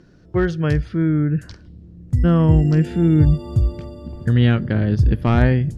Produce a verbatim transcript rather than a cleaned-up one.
Where's my food? No, my food. Hear me out, guys. If I